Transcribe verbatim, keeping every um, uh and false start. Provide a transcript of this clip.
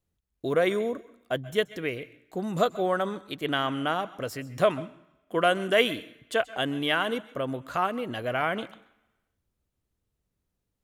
उरयूर् अद्यत्वे कुम्भकोणम् इति नाम्ना प्रसिद्धं कुडन्दै च अन्यानि प्रमुखानि नगराणि